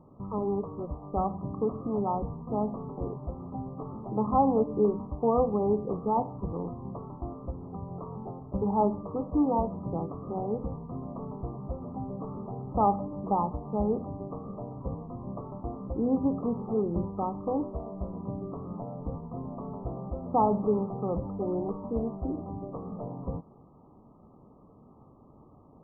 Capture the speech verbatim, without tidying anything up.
harness with soft, cushion-like stretch tape. The harness is four-way adjustable. It has cushion-like stretch tape, soft back tape, easy-to-release buckle, charging for playing activities,